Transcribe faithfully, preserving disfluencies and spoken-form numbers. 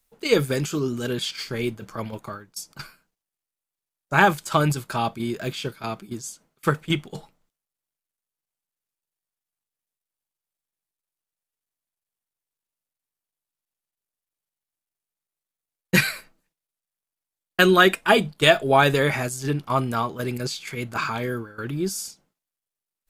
They eventually let us trade the promo cards. I have tons of copy, extra copies for people. And, like, I get why they're hesitant on not letting us trade the higher rarities.